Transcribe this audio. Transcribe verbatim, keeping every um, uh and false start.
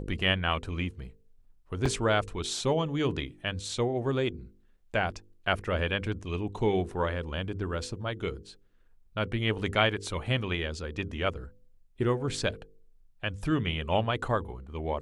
began now to leave me, for this raft was so unwieldy and so overladen that, after I had entered the little cove where I had landed the rest of my goods, not being able to guide it so handily as I did the other, it overset and threw me and all my cargo into the water.